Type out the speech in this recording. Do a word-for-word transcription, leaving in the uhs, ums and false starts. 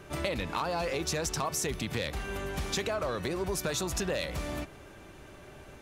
and an I I H S Top Safety Pick. Check out our available specials today.